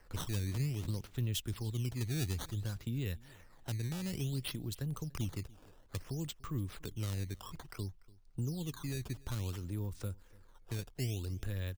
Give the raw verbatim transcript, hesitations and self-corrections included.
The clothing was not finished before the middle of August in that year, and the manner in which it was then completed affords proof that neither the critical nor the creative powers of the author were at all impaired.